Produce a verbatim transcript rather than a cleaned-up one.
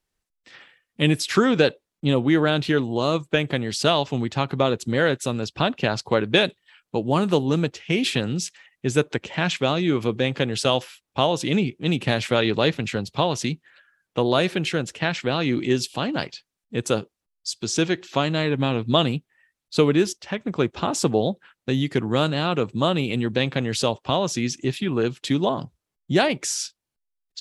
And it's true that, you know, we around here love Bank on Yourself when we talk about its merits on this podcast quite a bit. But one of the limitations is that the cash value of a Bank on Yourself policy, any, any cash value life insurance policy, the life insurance cash value is finite. It's a specific finite amount of money. So it is technically possible that you could run out of money in your Bank on Yourself policies if you live too long. Yikes.